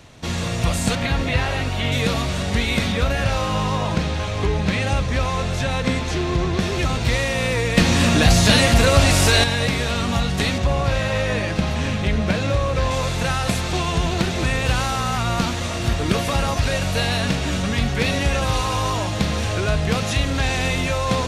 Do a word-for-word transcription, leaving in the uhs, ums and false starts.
Posso cambiare anch'io, migliorerò come la pioggia di giugno che lascia dietro di sé il maltempo e in bello lo trasformerà. Lo farò per te, mi impegnerò, la pioggia in me.